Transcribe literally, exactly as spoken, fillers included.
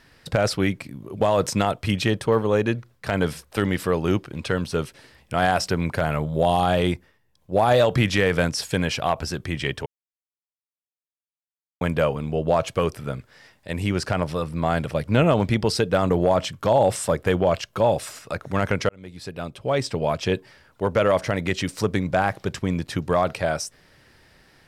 This past week, while it's not P G A Tour related, kind of threw me for a loop in terms of, you know, I asked him kind of why, why L P G A events finish opposite P G A Tour window, and we'll watch both of them. And he was kind of of the mind of like, no, no, when people sit down to watch golf, like they watch golf. Like, we're not going to try to make you sit down twice to watch it. We're better off trying to get you flipping back between the two broadcasts.